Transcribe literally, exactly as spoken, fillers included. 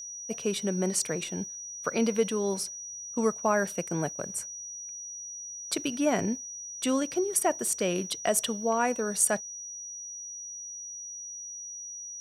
medication administration for individuals who require thickened liquids. To begin, Julie, can you set the stage as to why there is such